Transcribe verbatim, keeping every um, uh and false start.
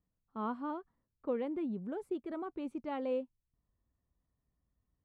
ஆஹா, குழந்தை இவ்ளோ சீக்கிரமா பேசிட்டாளே!